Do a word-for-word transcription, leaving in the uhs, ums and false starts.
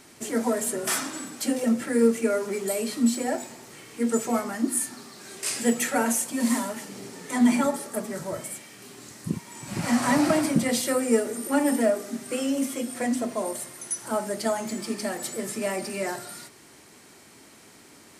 your horses to improve your relationship, your performance, the trust you have, and the health of your horse. And I'm going to just show you one of the basic principles of the Tellington T-Touch is the idea